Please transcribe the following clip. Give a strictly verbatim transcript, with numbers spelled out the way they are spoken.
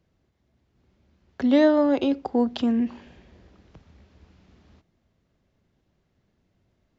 клео и кукин